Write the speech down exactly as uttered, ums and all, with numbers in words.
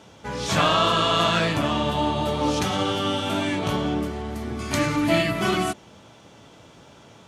Shine on, shine on, beautiful.